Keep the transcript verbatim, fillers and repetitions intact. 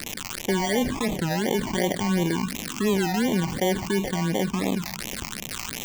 The race for star is held annually, usually in the first week of mid-May.